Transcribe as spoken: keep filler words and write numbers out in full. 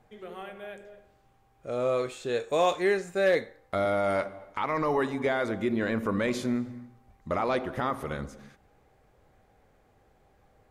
Behind that? Oh shit. Well, here's the thing. Uh, I don't know where you guys are getting your information, but I like your confidence.